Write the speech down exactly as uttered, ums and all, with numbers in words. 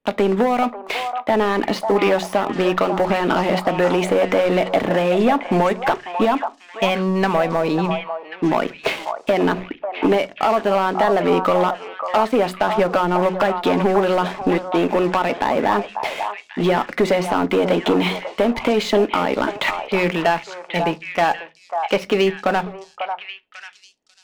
Atin vuoro. Tänään studiossa viikon puheenaiheesta bölisee teille Reija. Moikka. Ja Enna, moi moi. Moi. Enna, me aloitellaan tällä viikolla asiasta, joka on ollut kaikkien huulilla nyt niin kuin pari päivää. Ja kyseessä on tietenkin Temptation Island. Kyllä, eli keskiviikkona